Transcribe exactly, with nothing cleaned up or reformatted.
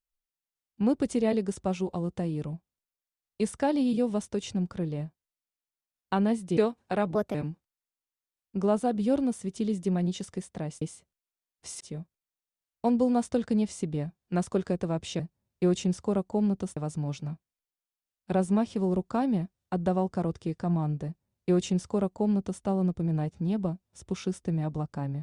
Мы потеряли госпожу Алатаиру. Искали ее в восточном крыле. Она здесь. Все, работаем. Глаза Бьорна светились демонической страстью. Все. Он был настолько не в себе, насколько это вообще, и очень скоро комната возможно. Размахивал руками, отдавал короткие команды, и очень скоро комната стала напоминать небо с пушистыми облаками.